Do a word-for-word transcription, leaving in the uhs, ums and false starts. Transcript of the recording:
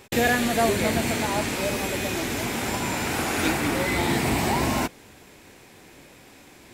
Picturean mo daw sana sa taas, pero malagyan mo.